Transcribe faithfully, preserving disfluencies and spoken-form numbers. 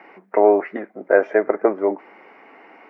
Estou, é sempre aquele jogo.